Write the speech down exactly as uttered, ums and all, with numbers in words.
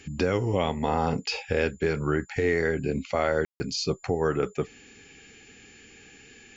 Douaumont had been repaired and fired in support of the